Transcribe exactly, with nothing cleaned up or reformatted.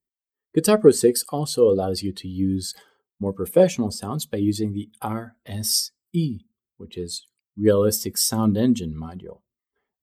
Guitar Pro six also allows you to use more professional sounds by using the R S E, which is Realistic Sound Engine module.